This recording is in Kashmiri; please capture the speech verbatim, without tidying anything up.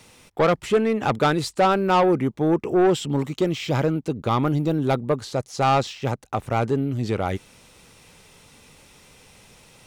کۄرپشن اِن افغانستان ناو رِپورٹ اوس مُلکہٕ کٮ۪ن شہرن تہٕ گامن ہٕنٛدٮ۪ن لگ بگ ستھ ساس شے ہتھ افرادن ہٕنٛزِ رایہِ